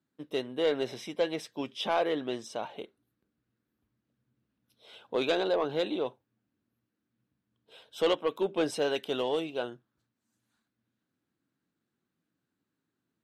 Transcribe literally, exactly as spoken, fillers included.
entender, necesitan escuchar el mensaje. Oigan el Evangelio. Solo preocúpense de que lo oigan.